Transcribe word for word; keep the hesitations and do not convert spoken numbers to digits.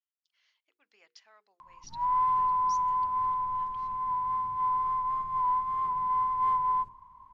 It would be a terrible waste if all items end up in a landfill.